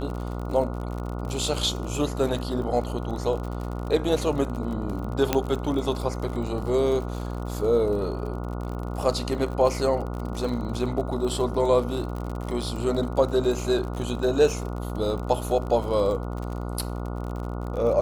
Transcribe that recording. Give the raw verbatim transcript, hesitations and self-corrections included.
Donc je cherche juste un équilibre entre tout ça. Et bien sûr me développer tous les autres aspects que je veux, euh, pratiquer mes passions. J'aime, j'aime beaucoup de choses dans la vie que je, je n'aime pas délaisser, que je délaisse euh, parfois par... Euh, euh,